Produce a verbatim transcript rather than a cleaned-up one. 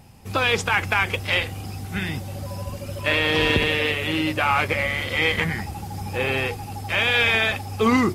To jest tak, tak... E, hmm, e, tak... E, e, e, e, e,